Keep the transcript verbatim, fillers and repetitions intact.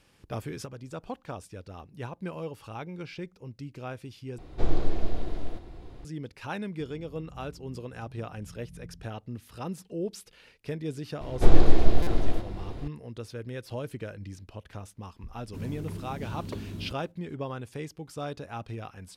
Dafür ist aber dieser Podcast ja da. Ihr habt mir eure Fragen geschickt und die greife ich hier Sie mit keinem geringeren als unseren R P R eins Rechtsexperten Franz Obst. Kennt ihr sicher aus Fernsehformaten und das werden wir jetzt häufiger in diesem Podcast machen. Also, wenn ihr eine Frage habt, schreibt mir über meine Facebook-Seite R P R eins